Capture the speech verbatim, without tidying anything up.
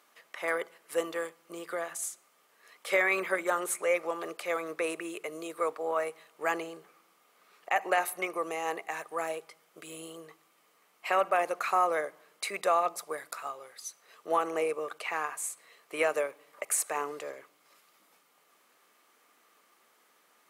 Parrot, vendor, negress, carrying her young slave woman, carrying baby and Negro boy, running. At left, Negro man, at right, being. Held by the collar, two dogs wear collars, one labeled Cass, the other expounder.